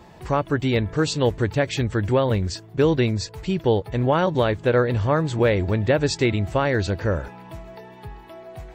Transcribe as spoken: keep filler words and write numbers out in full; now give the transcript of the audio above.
property and personal protection for dwellings, buildings, people, and wildlife that are in harm's way when devastating fires occur.